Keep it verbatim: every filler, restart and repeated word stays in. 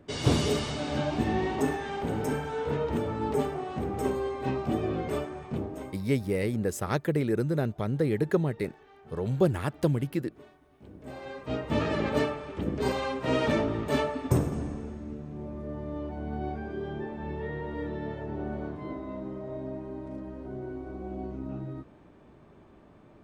ஐயைய! இந்த சாக்கடையில இருந்து நான் பந்த எடுக்க மாட்டேன். ரொம்ப நாத்தம் அடிக்குது.